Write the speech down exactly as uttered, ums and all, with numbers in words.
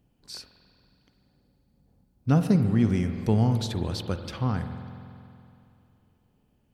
Nothing really belongs to us but time.